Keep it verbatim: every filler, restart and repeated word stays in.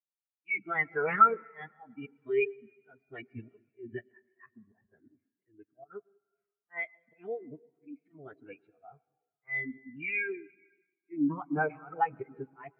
You glance around, and obviously, the first place you look is at that stack of weapons in the corner. Uh, they all look pretty similar to each other, and you do not know how to identify